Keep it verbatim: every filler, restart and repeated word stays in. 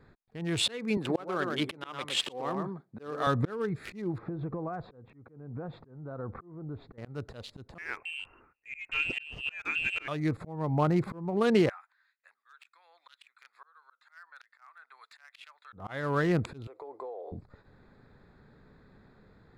In your savings weather and economic storm, there are very few physical assets you can invest in that are proven to stand the test of time. Valued form of money for millennia. And Merge Gold lets you convert a retirement account into a tax-sheltered I R A and physical gold.